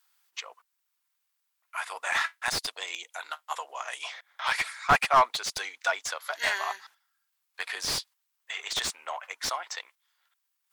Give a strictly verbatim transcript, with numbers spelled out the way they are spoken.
job. I thought there has to be another way. I, I can't just do data forever, yeah. because it's just not exciting.